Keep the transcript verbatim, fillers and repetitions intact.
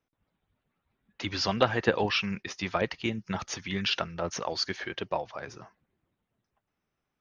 Die Besonderheit der Ocean ist die weitgehend nach zivilen Standards ausgeführte Bauweise.